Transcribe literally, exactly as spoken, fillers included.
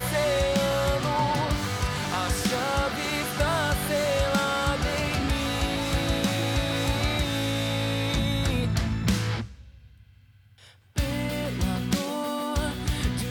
oceano, a chave está selada em mim. Pela dor